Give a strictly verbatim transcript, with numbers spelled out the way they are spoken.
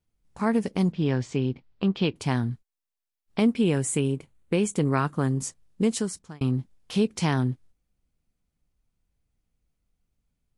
Part of N P O Seed, in Cape Town. N P O Seed, based in Rocklands, Mitchell's Plain, Cape Town.